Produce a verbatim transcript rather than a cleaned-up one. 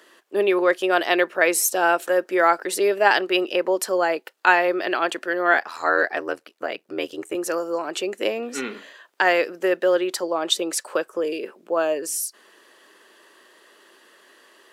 when you're working on enterprise stuff, the bureaucracy of that, and being able to, like, I'm an entrepreneur at heart. I love, like, making things. I love launching things. Mm. I the ability to launch things quickly was